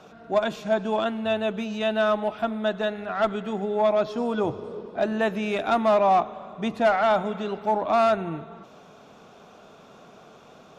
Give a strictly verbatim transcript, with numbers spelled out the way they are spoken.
وأشهد أن نبينا محمدًا عبده ورسوله الذي أمر بتعاهد القرآن